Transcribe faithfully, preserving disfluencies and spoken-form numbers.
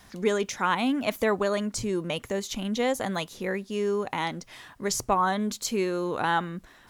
really trying, if they're willing to make those changes and like hear you and respond to um